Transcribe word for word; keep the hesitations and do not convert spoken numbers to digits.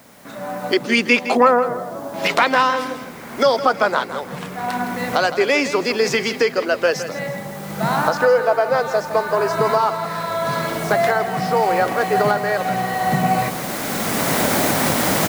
Et puis des coins, des bananes. Non, pas de bananes, non. À la télé, ils ont dit de les éviter comme la peste. Parce que la banane, ça se plante dans l'estomac, ça crée un bouchon et après t'es dans la merde.